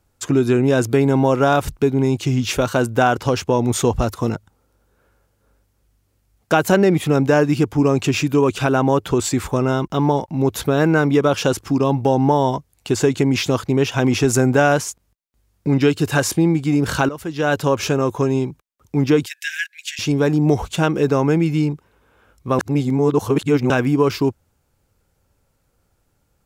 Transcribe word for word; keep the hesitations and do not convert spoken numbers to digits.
اسکلودرمی از بین ما رفت بدون اینکه هیچ وقت از دردهاش با همون صحبت کنه. قطعا نمیتونم دردی که پوران کشید رو با کلمات توصیف کنم، اما مطمئنم یه بخش از پوران با ما کسایی که میشناختیمش همیشه زنده است. اونجایی که تصمیم میگیریم خلاف جهت آبشنا کنیم، اونجایی که درد میکشیم ولی محکم ادامه میدیم و میگیم مود خوبی قوی باش و